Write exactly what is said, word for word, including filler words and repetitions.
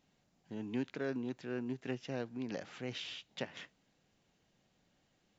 neutral neutral neutral child mean like fresh child